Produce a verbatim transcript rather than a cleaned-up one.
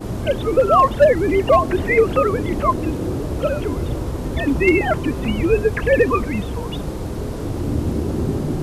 That's what the law says when you talk to C O two and you talk to hunters. And we have to see you as a credible resource.